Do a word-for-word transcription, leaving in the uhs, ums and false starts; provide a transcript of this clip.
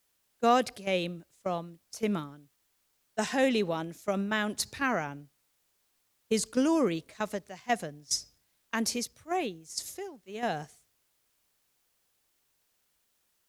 God came from Teman, the Holy One from Mount Paran. His glory covered the heavens, and his praise filled the earth.